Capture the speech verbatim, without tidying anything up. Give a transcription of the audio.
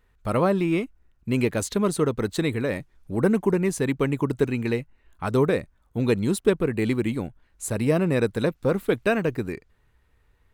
பரவாயில்லயே! நீங்க கஸ்டமர்ஸோட பிரச்சனைகள உடனுக்குடனே சரி பண்ணி கொடுத்துடுறீங்களே, அதோட உங்க நியூஸ்பேப்பர் டெலிவரியும் சரியான நேரத்துல பெர்ஃபெக்ட்டா நடக்குது.